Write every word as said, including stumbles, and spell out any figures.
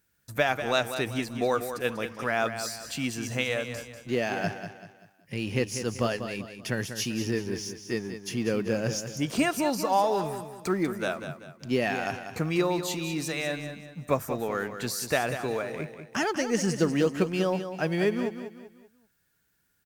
back left and he's morphed and like grabs Cheese's hand. Yeah. He hits the button, he turns Cheese into, into Cheeto dust. He cancels all of three of them. Yeah. Camille, Cheese, and Buffalord just static away. I don't think this is the real Camille. I mean, maybe